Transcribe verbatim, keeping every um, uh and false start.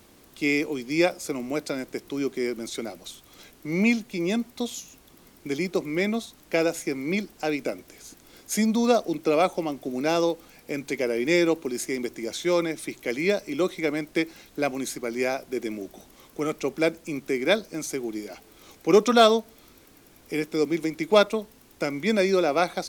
que hoy día se nos muestra en este estudio que mencionamos. mil quinientos delitos menos cada cien mil habitantes. Sin duda, un trabajo mancomunado entre Carabineros, Policía de Investigaciones, Fiscalía y, lógicamente, la Municipalidad de Temuco, con nuestro plan integral en seguridad. Por otro lado, en este dos mil veinticuatro también ha ido a la baja